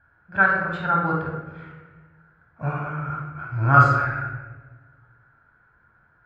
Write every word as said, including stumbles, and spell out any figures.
График вообще работы? У нас